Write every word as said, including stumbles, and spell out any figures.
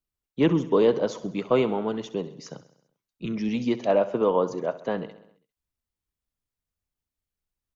یه روز باید از خوبی‌های مامانش بنویسم. اینجوری یه طرفه به قاضی رفتنه.